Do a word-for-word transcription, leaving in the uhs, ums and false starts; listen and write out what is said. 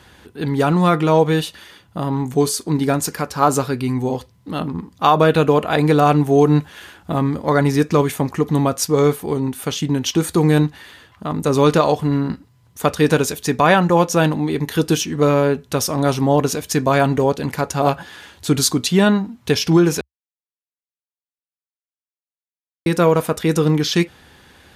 im Januar, glaube ich, ähm, wo es um die ganze Katar-Sache ging, wo auch ähm, Arbeiter dort eingeladen wurden, ähm, organisiert, glaube ich, vom Club Nummer zwölf und verschiedenen Stiftungen. Ähm, da sollte auch ein Vertreter des F C Bayern dort sein, um eben kritisch über das Engagement des F C Bayern dort in Katar zu diskutieren. Der Stuhl des Vertreter oder Vertreterin geschickt.